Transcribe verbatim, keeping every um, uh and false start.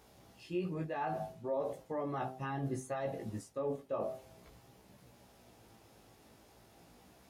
He would have brought from a pan beside the stove top.